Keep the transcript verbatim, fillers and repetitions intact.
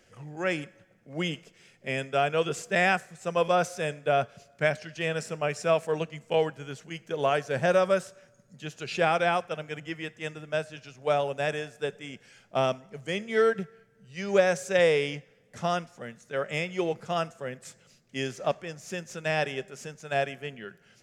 great week. And I know the staff, some of us, and uh, Pastor Janice and myself are looking forward to this week that lies ahead of us. Just a shout out that I'm going to give you at the end of the message as well, and that is that the um, Vineyard U S A Conference, their annual conference, is up in Cincinnati at the Cincinnati Vineyard.